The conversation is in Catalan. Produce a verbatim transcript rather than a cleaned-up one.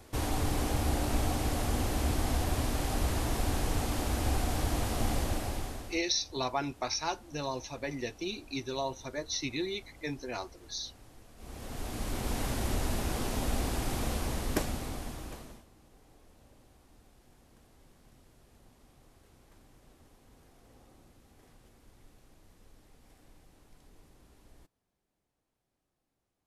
És l'avantpassat de l'alfabet llatí i de l'alfabet ciríl·lic, entre altres.